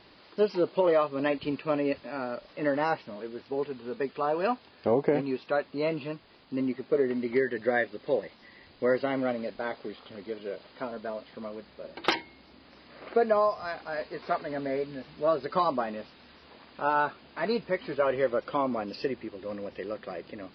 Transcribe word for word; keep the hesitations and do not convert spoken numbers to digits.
This is a pulley off of a nineteen twenty uh, International. It was bolted to the big flywheel. Okay. And you start the engine, and then you can put it into gear to drive the pulley. Whereas I'm running it backwards to give it a counterbalance for my wood splitter. But no, I, I, it's something I made, and as well as the combine is. Uh, I need pictures out here of a combine. The city people don't know what they look like, you know.